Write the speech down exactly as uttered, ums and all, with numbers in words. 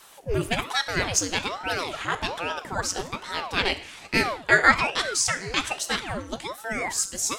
We've been obviously been really happy during the course of the pandemic. Um, are, are there certain metrics that you're looking for specifically?